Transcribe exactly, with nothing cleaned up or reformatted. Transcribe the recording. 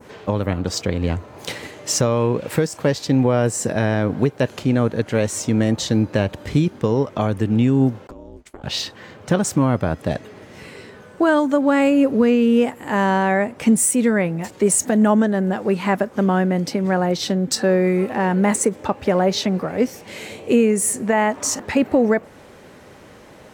all around Australia. So first question was, uh, with that keynote address, you mentioned that people are the new gold rush. Tell us more about that. Well, the way we are considering this phenomenon that we have at the moment in relation to uh, massive population growth is that people represent